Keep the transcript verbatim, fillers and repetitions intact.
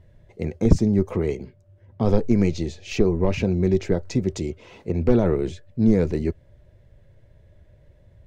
In eastern Ukraine, other images show Russian military activity in Belarus near the Ukraine.